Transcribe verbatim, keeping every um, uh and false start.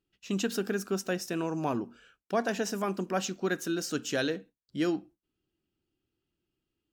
și încep să crezi că ăsta este normalul. Poate așa se va întâmpla și cu rețelele sociale. Eu